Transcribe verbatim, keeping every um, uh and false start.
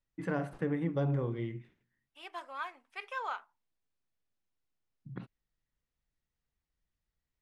इस रास्ते में ही बंद हो गई। हे भगवान, फिर क्या हुआ?